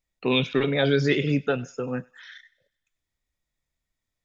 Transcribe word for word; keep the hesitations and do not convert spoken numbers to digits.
Pelo menos para mim às vezes é irritante também.